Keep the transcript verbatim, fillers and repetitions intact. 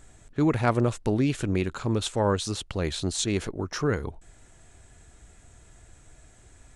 Who would have enough belief in me to come as far as this place and see if it were true?